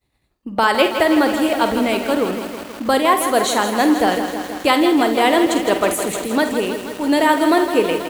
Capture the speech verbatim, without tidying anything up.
बालेट्टनमध्ये अभिनय करून बऱ्याच वर्षांनंतर त्याने मल्याळम चित्रपटसृष्टीमध्ये पुनरागमन केले.